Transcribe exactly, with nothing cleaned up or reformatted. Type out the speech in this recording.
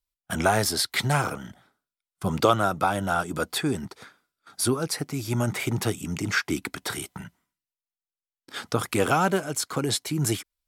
ein leises Knarren, vom Donner beinahe übertönt, so als hätte jemand hinter ihm den Steg betreten. Doch gerade als Cölestin sich